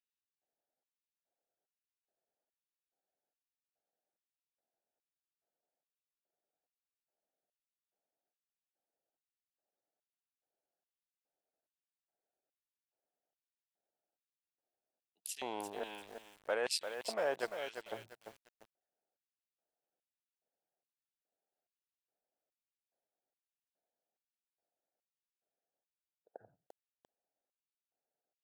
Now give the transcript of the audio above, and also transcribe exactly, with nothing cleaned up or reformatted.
Sim, é, parece parece comédia, comédia, cara.